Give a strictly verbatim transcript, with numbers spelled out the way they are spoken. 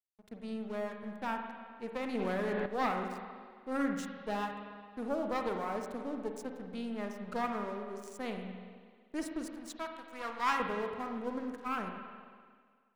to be where, in fact, if anywhere it was, urged that to hold otherwise, to hold that such a being as Goneril was sane, this was constructively a libel upon womankind.